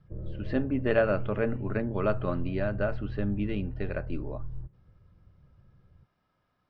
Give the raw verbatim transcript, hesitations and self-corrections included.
Zuzenbidera datorren hurrengo olatu handia da zuzenbide integratiboa.